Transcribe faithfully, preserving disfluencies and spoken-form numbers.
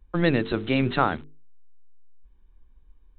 four minutes of game time.